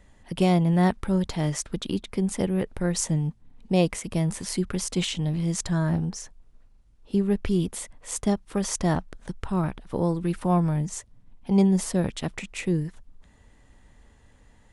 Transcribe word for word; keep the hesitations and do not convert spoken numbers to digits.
Again, in that protest which each considerate person makes against the superstition of his times, he repeats step for step the part of old reformers, and in the search after truth.